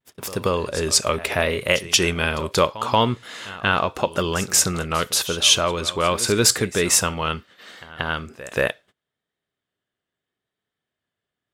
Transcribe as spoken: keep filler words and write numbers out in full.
if the bill is okay at gmail dot com. Uh, I'll pop the links in the notes for the show as well. So this could be someone um, that